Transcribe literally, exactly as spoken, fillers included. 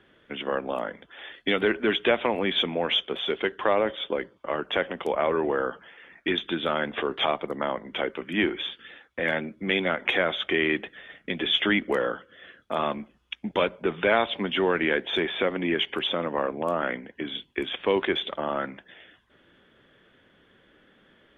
of our line. You know, there, there's definitely some more specific products, like our technical outerwear is designed for top of the mountain type of use and may not cascade into streetwear. Um, but the vast majority, I'd say seventy-ish percent of our line is, is focused on